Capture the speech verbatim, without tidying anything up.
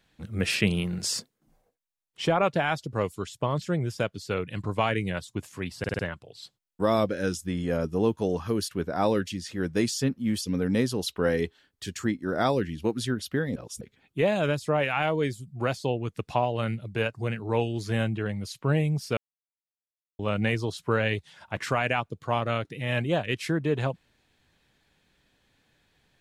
machines. Shout out to Astepro for sponsoring this episode and providing us with free samples. Rob, as the uh, the local host with allergies here, they sent you some of their nasal spray to treat your allergies. What was your experience like? Yeah, that's right. I always wrestle with the pollen a bit when it rolls in during the spring. So uh, nasal spray, I tried out the product, and yeah, it sure did help.